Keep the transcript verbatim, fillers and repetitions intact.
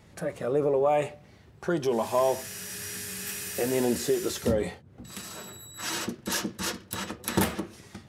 Take our level away, pre-drill a hole, and then insert the screw.